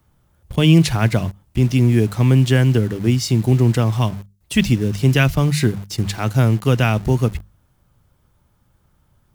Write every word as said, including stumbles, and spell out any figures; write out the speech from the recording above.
欢迎查找并订阅 Common Gender 的微信公众账号，具体的添加方式请查看各大播客平台。